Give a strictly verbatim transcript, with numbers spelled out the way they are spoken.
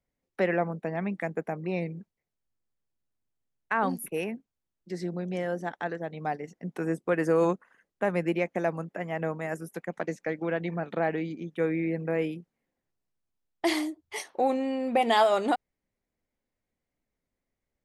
pero la montaña me encanta también, Es- aunque yo soy muy miedosa a los animales, entonces por eso también diría que la montaña no me asusto que aparezca algún animal raro y, y yo viviendo ahí. un venado, ¿no?